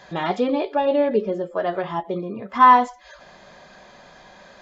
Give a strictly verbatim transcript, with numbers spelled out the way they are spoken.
imagine it brighter because of whatever happened in your past.